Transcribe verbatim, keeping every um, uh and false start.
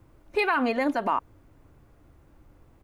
พี่บางมีเรื่องจะบอก